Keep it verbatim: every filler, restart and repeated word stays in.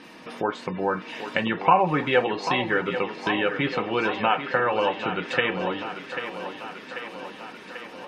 supports the board, and you'll probably be able to see here that the, the piece of wood is not parallel to the table.